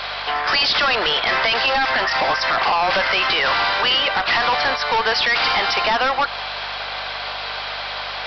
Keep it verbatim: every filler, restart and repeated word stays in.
Please join me in thanking our principals for all that they do. We are Pendleton School District, and together we're